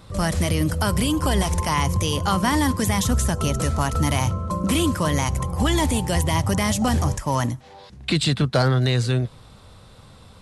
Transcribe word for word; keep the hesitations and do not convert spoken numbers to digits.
Partnerünk a Green Collect Kft., a vállalkozások szakértő partnere. Green Collect. Hulladékgazdálkodásban otthon. Kicsit utána nézzünk